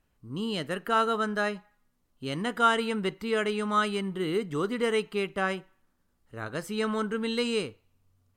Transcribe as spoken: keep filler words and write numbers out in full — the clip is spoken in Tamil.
நீ எதற்காக வந்தாய்? என்ன காரியம் வெற்றியடையுமா என்று ஜோதிடரை கேட்டாய்? ரகசியம் ஒன்றுமில்லையே.